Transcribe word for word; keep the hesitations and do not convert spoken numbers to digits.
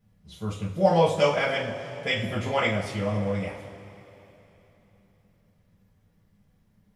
First and foremost, though, Evan, thank you for joining us here on The Morning After.